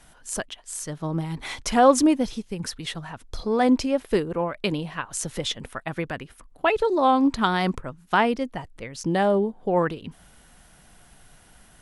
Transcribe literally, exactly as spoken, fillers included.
such a civil man, tells me that he thinks we shall have plenty of food, or anyhow sufficient for everybody for quite a long time, provided that there's no hoarding.